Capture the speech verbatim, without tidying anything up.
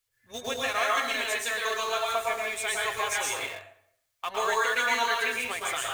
Well, with that argument, I'd sit there and go, well, what the fuck have you signed Phil Kessel yet? I'm over thirty-one other teams might sign.